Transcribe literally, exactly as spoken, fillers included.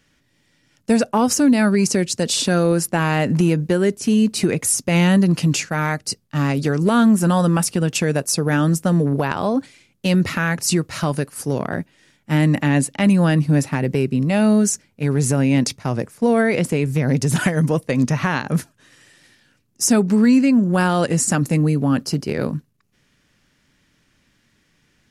There's also now research that shows that the ability to expand and contract uh, your lungs and all the musculature that surrounds them well impacts your pelvic floor. And as anyone who has had a baby knows, a resilient pelvic floor is a very desirable thing to have. So breathing well is something we want to do.